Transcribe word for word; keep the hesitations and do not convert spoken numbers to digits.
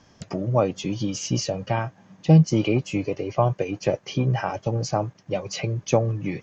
本位主義思想家，將自己住嘅地方比作天下中心，又稱中原